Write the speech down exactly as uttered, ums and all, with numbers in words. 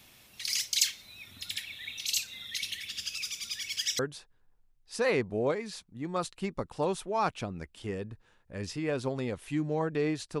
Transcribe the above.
Say, boys, you must keep a close watch on the kid, as he has only a few more days to